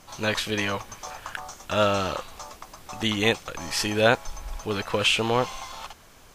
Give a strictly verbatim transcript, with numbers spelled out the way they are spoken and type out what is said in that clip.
next video. Uh, the int, you see that with a question mark?